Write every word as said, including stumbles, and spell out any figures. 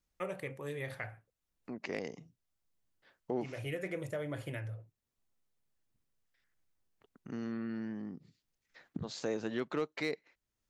horas que puedes viajar. Ok. Uf. Imagínate que me estaba imaginando. Mm, no sé, o sea, yo creo que